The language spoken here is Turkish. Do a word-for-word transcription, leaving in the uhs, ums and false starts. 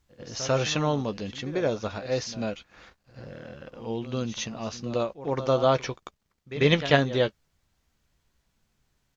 e, sarışın olmadığın için, biraz daha esmer e, olduğun için aslında orada daha çok benim kendi